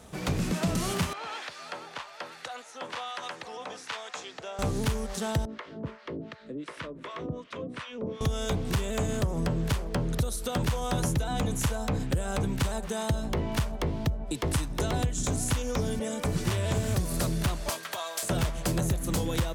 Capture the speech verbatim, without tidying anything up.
Танцевала в клубе с ночи до утра, рисовал твой силуэт неон. Кто с тобой останется рядом, когда идти дальше силы нет? Мне одна попался, и на сердце новая